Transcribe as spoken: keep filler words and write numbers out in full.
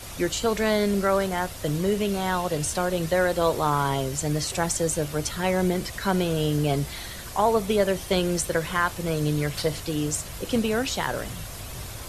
your children growing up and moving out and starting their adult lives, and the stresses of retirement coming, and all of the other things that are happening in your fifties, it can be earth-shattering.